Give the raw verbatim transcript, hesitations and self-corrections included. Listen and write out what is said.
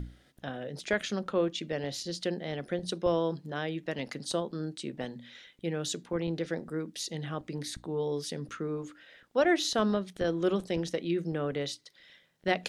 uh, instructional coach, you've been an assistant and a principal, now you've been a consultant, you've been, you know, supporting different groups and helping schools improve. What are some of the little things that you've noticed that